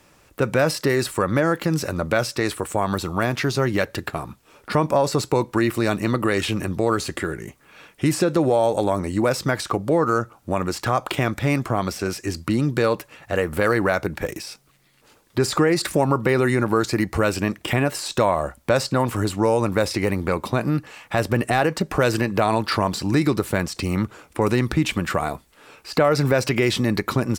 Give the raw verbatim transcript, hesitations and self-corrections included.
The best days for Americans and the best days for farmers and ranchers are yet to come. Trump also spoke briefly on immigration and border security. He said the wall along the U S Mexico border, one of his top campaign promises, is being built at a very rapid pace. Disgraced former Baylor University president Kenneth Starr, best known for his role investigating Bill Clinton, has been added to President Donald Trump's legal defense team for the impeachment trial. Starr's investigation into Clinton's